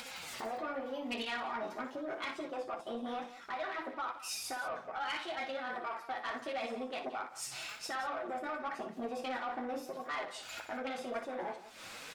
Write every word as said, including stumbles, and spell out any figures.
I make my review video on it. My computer actually gets box in here. I don't have the box, so, or actually I do have the box, but I'm too lazy to get the box. So there's no unboxing. We're just going to open this little pouch, and we're going to see what's in there.